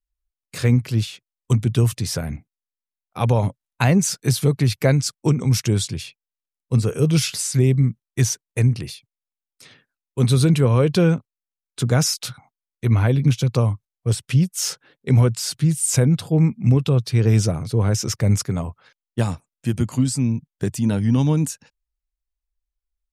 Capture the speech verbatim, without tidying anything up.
kränklich und bedürftig sein. Aber eins ist wirklich ganz unumstößlich. Unser irdisches Leben ist endlich. Und so sind wir heute zu Gast im Heiligenstädter Hospiz, im Hospizzentrum Mutter Teresa, so heißt es ganz genau. Ja, wir begrüßen Bettina Hühnermund.